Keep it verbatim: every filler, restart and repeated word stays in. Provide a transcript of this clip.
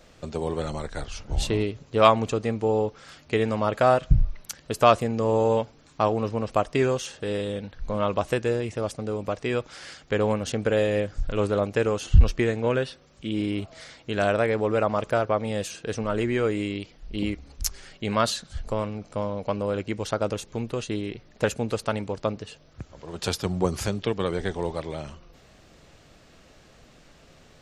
De volver a marcar, supongo. Sí, ¿no? Llevaba mucho tiempo queriendo marcar. Estaba haciendo algunos buenos partidos. En, con Albacete hice bastante buen partido. Pero bueno, siempre los delanteros nos piden goles. Y, y la verdad que volver a marcar para mí es, es un alivio. Y, y, y más con, con, cuando el equipo saca tres puntos y tres puntos tan importantes. Aprovechaste un buen centro, pero había que colocarla.